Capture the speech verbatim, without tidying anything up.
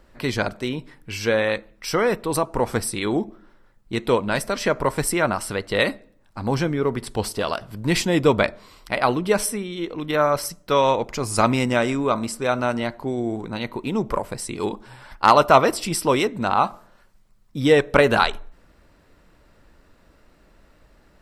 také žarty, že čo je to za profesiu? Je to najstaršia profesia na svete a môžem ju robiť z postele v dnešnej dobe. A ľudia si, ľudia si to občas zamieňajú a myslia na nejakú, na nejakú inú profesiu, ale tá vec číslo jedna je predaj.